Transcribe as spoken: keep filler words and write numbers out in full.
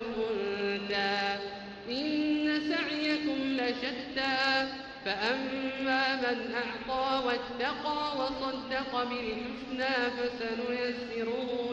أنثى إن سعيكم لشتى فأما من أعطى واتقى وصدق بالحسنى فسنيسره